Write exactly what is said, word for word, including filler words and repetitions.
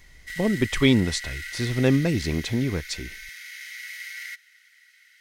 One between the states is of an amazing tenuity.